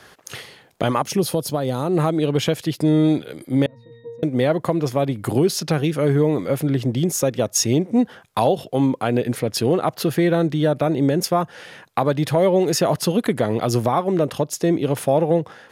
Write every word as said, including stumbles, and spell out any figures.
Beim Abschluss vor zwei Jahren haben Ihre Beschäftigten mehr, mehr bekommen. Das war die größte Tariferhöhung im öffentlichen Dienst seit Jahrzehnten, auch um eine Inflation abzufedern, die ja dann immens war. Aber die Teuerung ist ja auch zurückgegangen. Also warum dann trotzdem Ihre Forderung,